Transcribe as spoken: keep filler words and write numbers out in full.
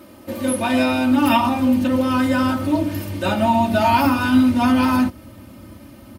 भयानां सर्वायातु धनो दान